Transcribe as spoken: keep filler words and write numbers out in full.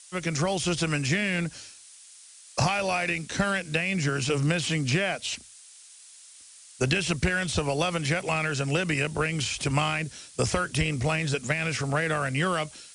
a control system in June highlighting current dangers of missing jets. The disappearance of eleven jetliners in Libya brings to mind the thirteen planes that vanished from radar in Europe